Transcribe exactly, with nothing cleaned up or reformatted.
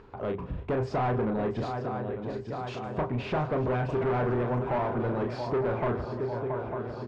like get aside them and like just, like, just, just fucking shotgun blast the driver to get one car off and then like stick that hard.